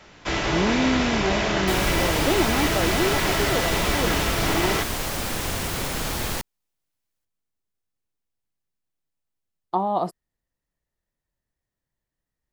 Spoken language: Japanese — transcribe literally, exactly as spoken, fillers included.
うーん、なるほどなるほど。でもなんかいろんな角度がありそうですね。ああ、